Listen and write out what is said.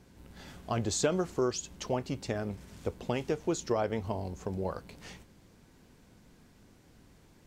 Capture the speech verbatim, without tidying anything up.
On December first, twenty ten, the plaintiff was driving home from work.